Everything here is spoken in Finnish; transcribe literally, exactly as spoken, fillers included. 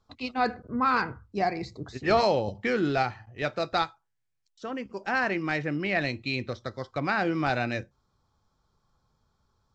noita maanjäristyksiä. Joo, kyllä. Ja tota, se on niin kuin äärimmäisen mielenkiintoista, koska mä ymmärrän, että